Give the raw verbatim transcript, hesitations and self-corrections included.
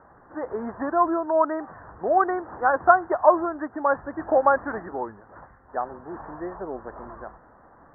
Ve ejderi alıyor No Name. No Name yani sanki az önceki maçtaki komentörü gibi oynuyor. Yalnız bu üçüncü ejder olacak Emircan.